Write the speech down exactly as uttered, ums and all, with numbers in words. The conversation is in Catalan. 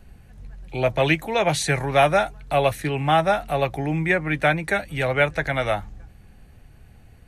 La pel·lícula va ser rodada a la filmada a la Colúmbia Britànica i Alberta, Canadà.